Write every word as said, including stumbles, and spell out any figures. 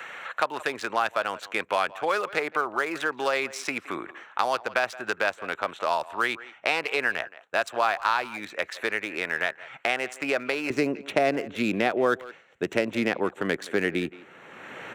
A couple of things in life I don't skimp on. Toilet paper, razor blades, seafood. I want the best of the best when it comes to all three. And internet. That's why I use Xfinity Internet. And it's the amazing ten G network. The ten G network from Xfinity.